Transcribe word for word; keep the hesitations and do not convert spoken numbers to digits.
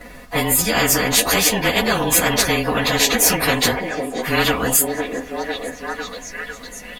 Wenn sie also entsprechende Änderungsanträge unterstützen könnte, würde uns